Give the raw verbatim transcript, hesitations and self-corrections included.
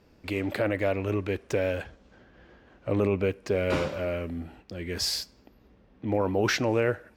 Game kind of got a little bit, uh, a little bit, uh, um, I guess, more emotional there.